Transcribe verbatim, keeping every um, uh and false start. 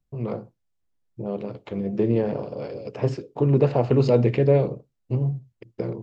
لا لا لا، كان الدنيا تحس كله دفع فلوس قد كده. مم.